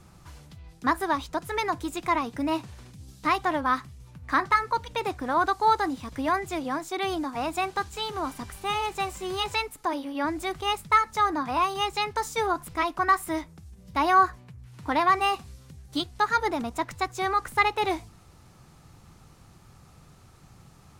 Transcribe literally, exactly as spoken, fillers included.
まずはひとつめの記事からいくね。タイトルは、簡単コピペでクロードコードにひゃくよんじゅうよんしゅるいのエージェントチームを作成。エージェンシーエージェンツという よんじゅうケー スター調の エーアイ エージェント集を使いこなす。だよ。これはね、GitHub でめちゃくちゃ注目されてる。